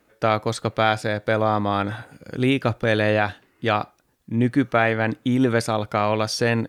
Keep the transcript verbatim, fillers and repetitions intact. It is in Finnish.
koska pääsee pelaamaan liigapelejä ja nykypäivän Ilves alkaa olla sen